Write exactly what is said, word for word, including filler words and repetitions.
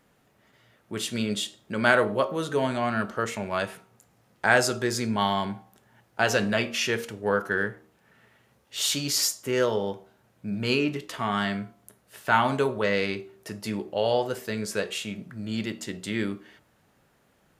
which means no matter what was going on in her personal life, as a busy mom, as a night shift worker, she still made time, found a way to do all the things that she needed to do.